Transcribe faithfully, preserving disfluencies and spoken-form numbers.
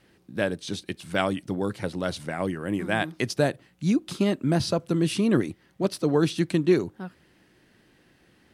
that it's just it's value. The work has less value or any mm-hmm. of that. It's that you can't mess up the machinery. What's the worst you can do? Oh.